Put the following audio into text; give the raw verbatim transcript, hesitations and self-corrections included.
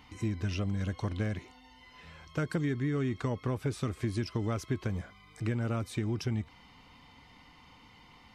i državni rekorderi. Takav je bio i kao profesor fizičkog vaspitanja, generacije učenika